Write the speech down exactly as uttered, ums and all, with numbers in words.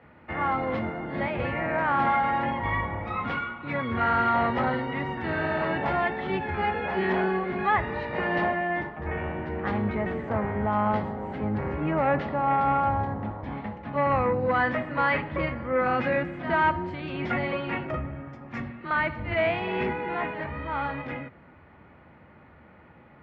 house later on. Your mom understood, but she couldn't do much good. I'm just so lost since you're gone. For once my kid brother stopped teasing, my face must have hung